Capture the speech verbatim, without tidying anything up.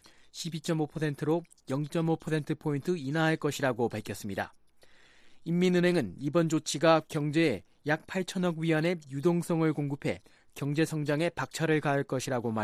십이 점 오 퍼센트로 영 점 오 퍼센트포인트 인하할 것이라고 밝혔습니다. 인민은행은 이번 조치가 경제에 약 팔천억 위안의 유동성을 공급해 경제 성장에 박차를 가할 것이라고 말했습니다.